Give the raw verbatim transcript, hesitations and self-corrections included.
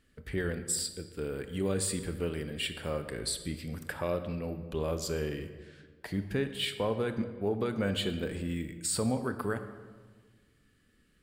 appearance at the U I C Pavilion in Chicago, speaking with Cardinal Blase Cupich, Wahlberg, Wahlberg mentioned that he somewhat regret